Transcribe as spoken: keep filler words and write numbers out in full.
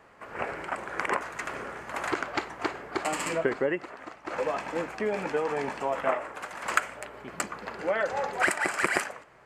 Quick, ready? Hold on. There's two in the building, so watch out. Where?